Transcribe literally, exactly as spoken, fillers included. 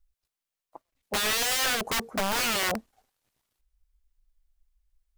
오, 그렇군요.